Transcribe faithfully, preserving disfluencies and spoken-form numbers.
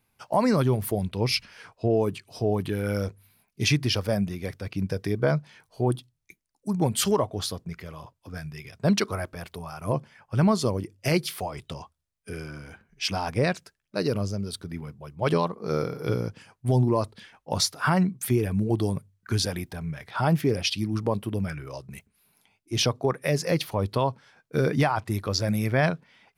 Ami nagyon fontos, hogy, hogy és itt is a vendégek tekintetében, hogy úgymond szórakoztatni kell a, a vendéget. Nem csak a repertoárral, hanem azzal, hogy egyfajta ö, slágert, legyen az nemzetközi vagy, vagy magyar ö, ö, vonulat, azt hányféle módon közelítem meg, hányféle stílusban tudom előadni. És akkor ez egyfajta ö, játék a zenével,